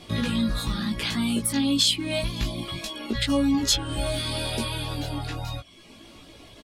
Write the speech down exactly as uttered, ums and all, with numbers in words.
莲花开在雪中间。